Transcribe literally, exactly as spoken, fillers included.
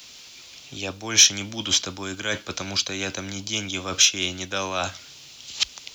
я больше не буду с тобой играть потому что я там ни деньги вообще я не дала